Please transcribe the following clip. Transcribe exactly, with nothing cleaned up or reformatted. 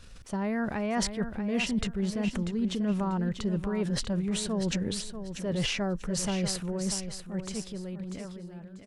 Sire, I ask your permission to present the Legion of Honor to the bravest of your soldiers, said a sharp, precise voice, articulating every letter.